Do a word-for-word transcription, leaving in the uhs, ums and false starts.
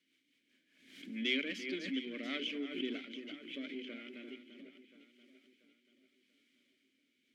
Ne restas memoraĵo de la antikva irana lingvo.